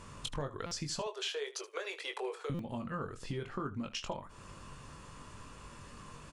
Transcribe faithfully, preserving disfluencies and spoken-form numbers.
progress, he saw the shades of many people of whom on earth he had heard much talk.